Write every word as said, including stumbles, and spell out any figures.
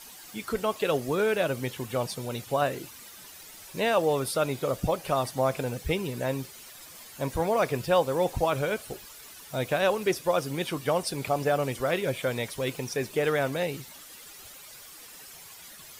You could not get a word out of Mitchell Johnson when he played. Now, all of a sudden, he's got a podcast mic and an opinion, and and from what I can tell, they're all quite hurtful. Okay, I wouldn't be surprised if Mitchell Johnson comes out on his radio show next week and says, "Get around me."